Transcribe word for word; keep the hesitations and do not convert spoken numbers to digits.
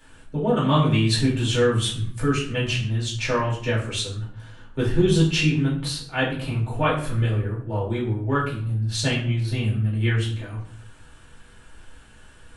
The one among these who deserves first mention is Charles Jefferson, with whose achievements I became quite familiar while we were working in the same museum many years ago.